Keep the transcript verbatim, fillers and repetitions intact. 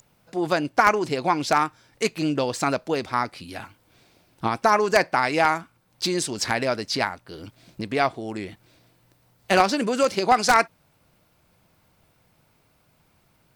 部分，大陆铁矿砂已经落三十八趴去啊！啊，大陆在打压金属材料的价格，你不要忽略。哎，老师，你不是说铁矿砂